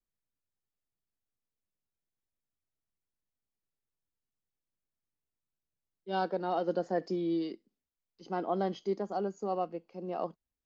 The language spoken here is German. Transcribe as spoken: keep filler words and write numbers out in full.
Ja, genau, also dass halt die, ich meine, online steht das alles so, aber wir kennen ja auch